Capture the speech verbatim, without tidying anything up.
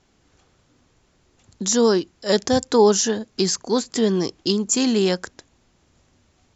джой это тоже искусственный интеллект